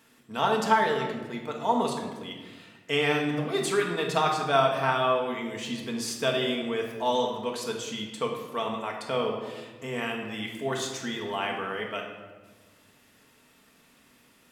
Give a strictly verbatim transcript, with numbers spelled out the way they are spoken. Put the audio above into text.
Not entirely complete, but almost complete. And the way it's written, it talks about how you know, she's been studying with all of the books that she took from Ahch-To and the Force Tree Library, but